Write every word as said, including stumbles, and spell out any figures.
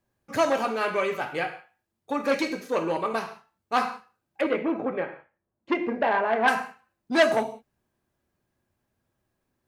เข้ามาทำงานบริษัทเนี้ยคุณเคยคิดถึงส่วนรวมบ้างไหมฮะไอเด็กรุ่นคุณเนี่ยคิดถึงแต่อะไรฮะเรื่องของ